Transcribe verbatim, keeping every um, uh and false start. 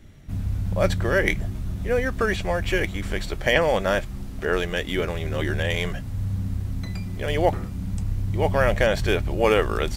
Well, that's great. You know, you're a pretty smart chick. You fixed a panel, and I've barely met you. I don't even know your name. You know, you walk, you walk around kind of stiff, but whatever. It's